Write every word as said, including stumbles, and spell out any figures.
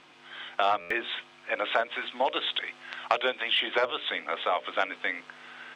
um, is, in a sense, is modesty. I don't think she's ever seen herself as anything